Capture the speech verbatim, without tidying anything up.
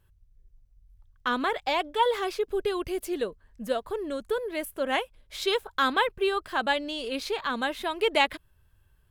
আমার একগাল হাসি ফুটে উঠেছিল যখন নতুন রেস্তোরাঁয় শেফ আমার প্রিয় খাবার নিয়ে এসে আমার সঙ্গে দেখা।